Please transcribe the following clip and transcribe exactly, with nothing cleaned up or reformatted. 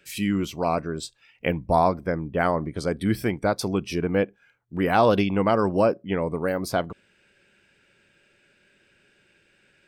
fuse Rodgers and bog them down, because I do think that's a legitimate reality no matter what, you know, the Rams have